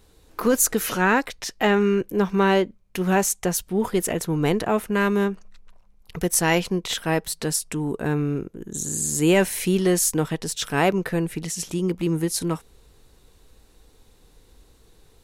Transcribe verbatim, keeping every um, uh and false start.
Kurz gefragt, ähm, nochmal, du hast das Buch jetzt als Momentaufnahme bezeichnet, schreibst, dass du ähm, sehr vieles noch hättest schreiben können, vieles ist liegen geblieben. Willst du noch